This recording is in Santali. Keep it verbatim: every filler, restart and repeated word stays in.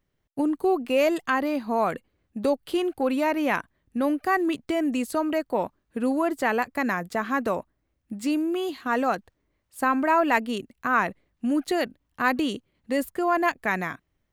ᱩᱱᱠᱩ ᱜᱮᱞ ᱟᱨᱮ ᱦᱚᱲ ᱫᱚᱠᱠᱷᱤᱱ ᱠᱳᱨᱤᱭᱟ ᱨᱮᱭᱟᱜ ᱱᱚᱝᱠᱟᱱ ᱢᱤᱫᱴᱟᱝ ᱫᱤᱥᱚᱢ ᱨᱮᱠᱚ ᱨᱩᱣᱟᱹᱲ ᱪᱟᱞᱟᱜ ᱠᱟᱱᱟ ᱡᱟᱦᱟᱸ ᱫᱚ ᱡᱤᱢᱢᱤ ᱦᱟᱞᱚᱛ ᱥᱟᱸᱵᱽᱲᱟᱣ ᱞᱟᱹᱜᱤᱫ ᱟᱨ ᱢᱩᱪᱟᱹᱫ ᱟᱹᱰᱤ ᱨᱟᱹᱥᱠᱟᱹᱣᱟᱱᱟᱜ ᱠᱟᱱᱟ ᱾